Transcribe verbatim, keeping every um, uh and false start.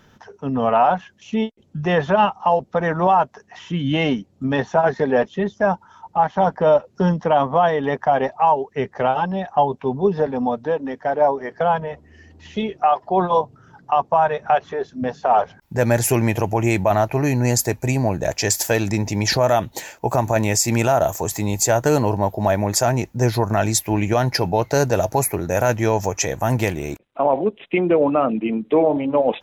în oraș și deja au preluat și ei mesajele acestea, așa că în tramvaiele care au ecrane, autobuzele moderne care au ecrane, și acolo apare acest mesaj. Demersul Mitropoliei Banatului nu este primul de acest fel din Timișoara. O campanie similară a fost inițiată în urmă cu mai mulți ani de jurnalistul Ioan Ciobotă de la postul de radio Vocea Evangheliei. Am avut timp de un an, din două mii nouăsprezece